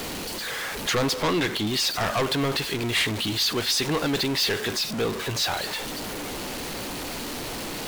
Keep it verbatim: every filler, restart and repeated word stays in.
Transponder keys are automotive ignition keys with signal-emitting circuits built inside.